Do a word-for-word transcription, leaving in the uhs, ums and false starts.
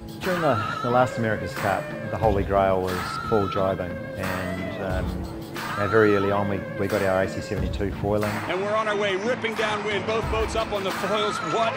During the, the last America's Cup, the Holy Grail was foil driving, and um, you know, very early on we, we got our A C seventy-two foiling. And we're on our way, ripping downwind, both boats up on the foils. What